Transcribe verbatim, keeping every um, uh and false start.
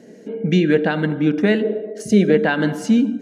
B. Vitamin B twelve, C. Vitamin C,